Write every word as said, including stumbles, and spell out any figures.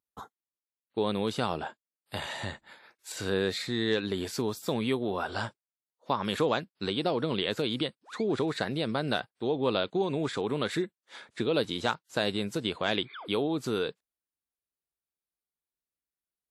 郭奴笑了，此事李素送于我了。话没说完，雷道正脸色一变，触手闪电般的夺过了郭奴手中的诗，折了几下塞进自己怀里，由自